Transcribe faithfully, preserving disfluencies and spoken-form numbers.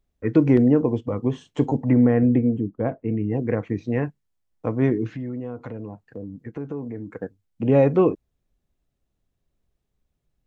Itu gamenya bagus-bagus, cukup demanding juga ininya grafisnya, tapi view-nya keren lah, keren. Itu itu game keren. Dia itu